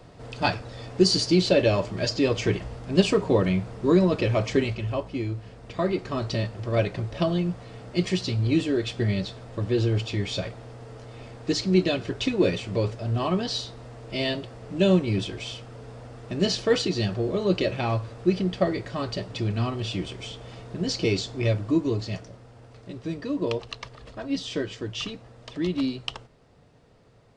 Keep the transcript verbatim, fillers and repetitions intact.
Hi, this is Steve Seidel from S D L Tridium. In this recording, we're going to look at how Tridium can help you target content and provide a compelling, interesting user experience for visitors to your site. This can be done for two ways, for both anonymous and known users. In this first example, we'll look at how we can target content to anonymous users. In this case, we have a Google example. And within Google, I'm used to search for cheap three D